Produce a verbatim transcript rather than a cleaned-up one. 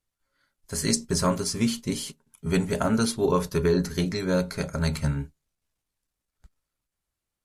Das ist besonders wichtig, wenn wir anderswo auf der Welt Regelwerke anerkennen.